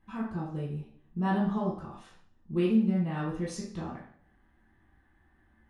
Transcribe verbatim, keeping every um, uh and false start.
Harkov lady, Madame Holokov, waiting there now with her sick daughter.